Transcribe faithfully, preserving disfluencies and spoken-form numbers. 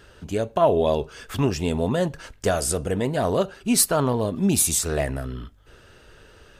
Тя Пауъл. В нужния момент тя забременяла и станала мисис Ленън.